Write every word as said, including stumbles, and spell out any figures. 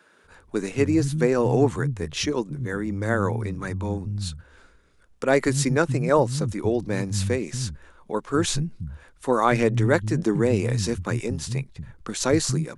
with a hideous veil over it that chilled the very marrow in my bones. But I could see nothing else of the old man's face or person, for I had directed the ray as if by instinct, precisely